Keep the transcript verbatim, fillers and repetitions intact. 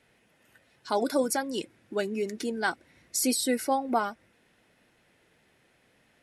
口吐真言，永遠堅立，舌說謊話